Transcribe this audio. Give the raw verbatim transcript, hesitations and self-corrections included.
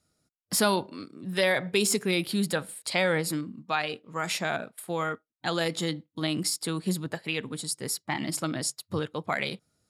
So they're basically accused of terrorism by Russia for alleged links to Hizb ut-Tahrir, which is this pan-Islamist political party.